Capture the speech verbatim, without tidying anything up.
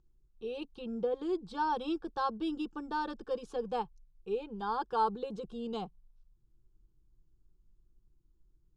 एह् किंडल ज्हारें कताबें गी भंडारत करी सकदा ऐ। एह् नाकाबले जकीन ऐ!